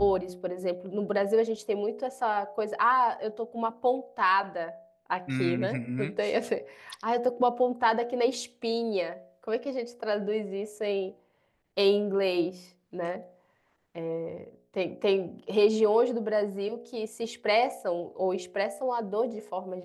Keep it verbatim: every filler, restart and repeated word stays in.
por exemplo. No Brasil, a gente tem muito essa coisa, ah, eu tô com uma pontada aqui, né? Não Uhum. tem assim, ah, eu tô com uma pontada aqui na espinha. Como é que a gente traduz isso em, em inglês, né? É, tem, tem regiões do Brasil que se expressam ou expressam a dor de formas